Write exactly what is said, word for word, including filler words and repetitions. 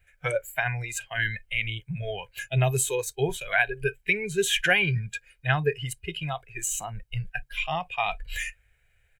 her family's home anymore. Another source also added that things are strained now that he's picking up his son in a car park.